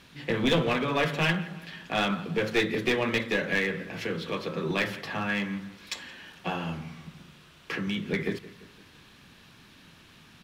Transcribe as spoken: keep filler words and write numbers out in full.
And we don't want to go lifetime, um, but if they if they want to make their, a, I forget what's called, a lifetime um, premiere, like it's